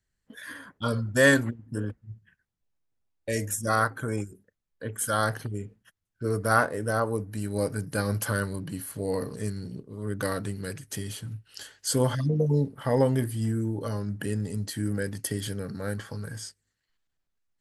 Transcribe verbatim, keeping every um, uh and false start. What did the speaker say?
And then we can exactly, exactly. So that that would be what the downtime would be for in regarding meditation. So how long how long have you um been into meditation and mindfulness?